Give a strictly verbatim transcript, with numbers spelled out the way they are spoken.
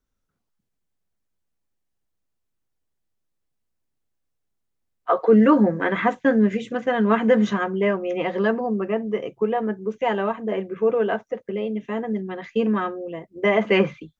آه، كلهم انا حاسه ان مفيش مثلا واحده مش عاملاهم، يعني اغلبهم بجد. كل ما تبصي على واحده البيفور والافتر تلاقي ان فعلا المناخير معموله، ده اساسي.